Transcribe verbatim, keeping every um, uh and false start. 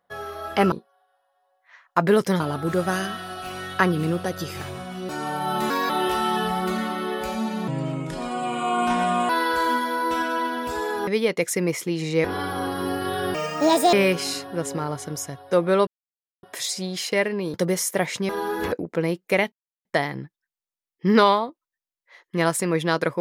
Emma. A bylo to na Labudová, ani minuta ticha. Vidět, jak si myslíš, že... Ježiš, zasmála jsem se. To bylo příšerný. To by strašně úplnej kretén. No, měla si možná trochu